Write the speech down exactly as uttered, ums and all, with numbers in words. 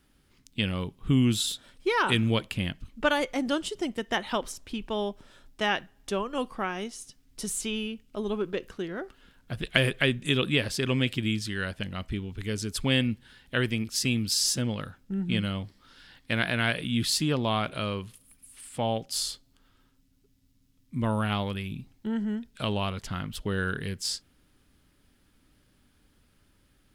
you know, who's yeah. in what camp. But I and don't you think that that helps people that don't know Christ to see a little bit, bit clearer? I think I, I it'll yes, it'll make it easier, I think, on people, because it's when everything seems similar, mm-hmm. you know, and and I you see a lot of false morality mm-hmm. a lot of times where it's